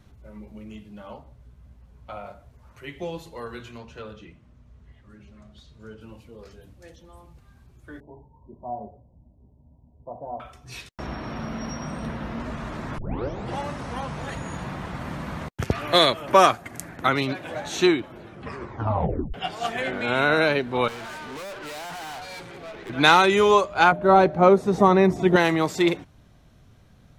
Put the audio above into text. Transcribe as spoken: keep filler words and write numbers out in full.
and what we need to know. Uh, prequels or original trilogy? Originals. Original trilogy. Original. Prequel. Decide. Fuck out. Oh, fuck. I mean, shoot. Alright, boy. Now you will, after I post this on Instagram, you'll see